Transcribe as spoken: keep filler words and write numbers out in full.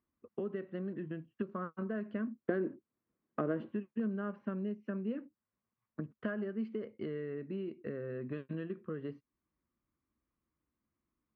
o depremin üzüntüsü falan derken ben araştırıyorum ne yapsam ne etsem diye. İtalya'da işte e, bir e, gönüllülük projesi